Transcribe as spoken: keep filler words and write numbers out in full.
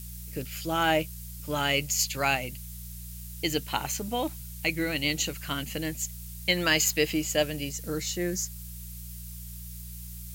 could fly, glide, stride. Is it possible? I grew an inch of confidence in my spiffy seventies Earth shoes.